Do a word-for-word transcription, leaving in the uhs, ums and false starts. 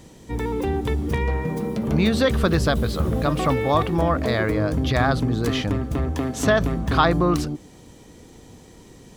Music for this episode comes from Baltimore area jazz musician Seth Keibels.